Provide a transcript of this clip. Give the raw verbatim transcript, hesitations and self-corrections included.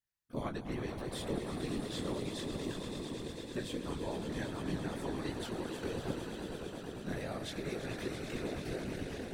Då hade blivit ett stort inslag i sitt liv. Dessutom var det en av mina favoritsordsfötter när jag skrev en klick i låten.